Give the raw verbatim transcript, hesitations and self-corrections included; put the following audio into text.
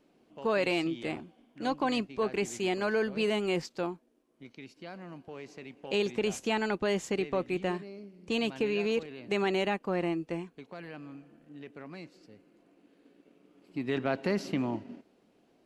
coherente, no con hipocresía. No lo olviden esto. El cristiano no puede ser hipócrita. Tiene que vivir de manera coherente. Del battesimo